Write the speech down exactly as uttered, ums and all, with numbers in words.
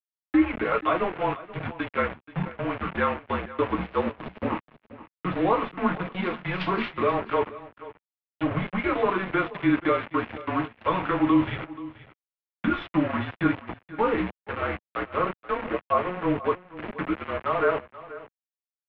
That. I don't want to think I'm going or downplaying somebody's don't support. There's a lot of stories that E S P N breaks that I don't cover. So we, we got a lot of investigative guys breaking stories. I don't cover those either. This story is getting played, and I, I gotta tell you, I don't know what to do with it, and I'm not out.